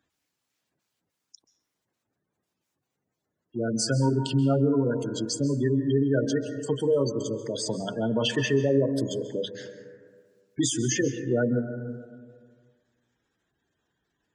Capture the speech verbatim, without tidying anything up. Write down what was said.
Yani sen orada kimyager olarak geleceksin ama geri, geri gelecek, fatura yazdıracaklar sana. Yani başka şeyler yaptıracaklar. Bir sürü şey. Yani